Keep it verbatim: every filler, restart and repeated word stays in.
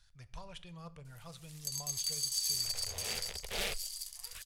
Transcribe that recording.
They polished him up, and her husband remonstrated seriously.